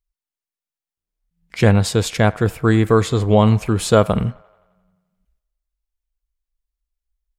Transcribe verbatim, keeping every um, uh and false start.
Genesis chapter three verses one through seven.